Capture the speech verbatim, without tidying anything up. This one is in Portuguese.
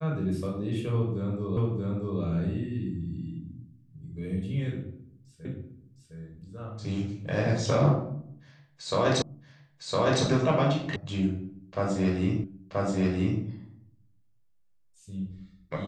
Nada, ele só deixa rodando, rodando lá e, e ganha dinheiro. Isso é, isso é bizarro. Sim, é só, só eles, só eles ter o trabalho de, de fazer ali, fazer ali. Sim.